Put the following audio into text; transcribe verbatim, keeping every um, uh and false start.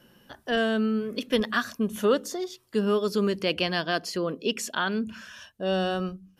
Ähm, ich bin achtundvierzig, gehöre somit der Generation X an. Ähm,